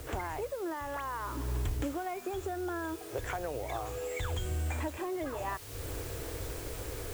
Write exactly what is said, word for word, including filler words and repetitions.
你怎么来了？你过来健身吗？在看着我啊。他看着你啊。